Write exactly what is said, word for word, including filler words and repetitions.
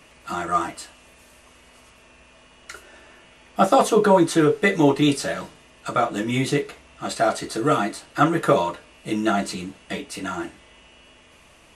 I write. I thought I'd go into a bit more detail about the music I started to write and record in nineteen eighty-nine.